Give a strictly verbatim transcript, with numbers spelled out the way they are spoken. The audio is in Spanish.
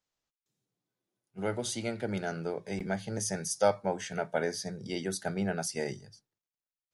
Luego siguen caminando e imágenes en stop motion aparecen y ellos caminan hacia ellas.